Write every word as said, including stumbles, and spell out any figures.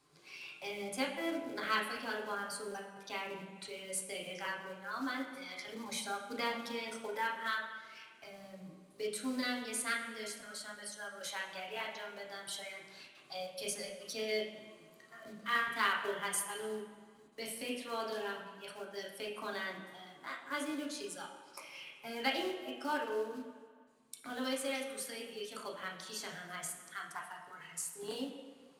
اه طبق حرفایی که حالا با هم صحبت کردیم توی استوری قبل و اینا، من اه، خیلی مشتاق بودم که خودم هم اه، بتونم یه سهمی داشته باشم، بتونم روشنگری انجام بدم. شاید اه، کسایی که اهل تعقل هستن و به فکر وادارم یه خورده فکر کنن اه، از این جور چیزا. اه، و این کار رو حالا با یه سری از دوستای دیگه که خب هم کیش هم هست، هم تفکر هستیم،